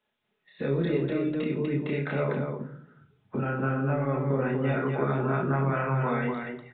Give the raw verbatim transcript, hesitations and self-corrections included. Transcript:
Sawuli Dawidi Uwiteka uranana n'ababuranya urwana n'abarwanya